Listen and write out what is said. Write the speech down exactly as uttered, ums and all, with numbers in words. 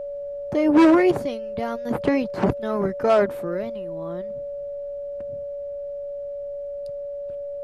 They were racing down the streets with no regard for anyone.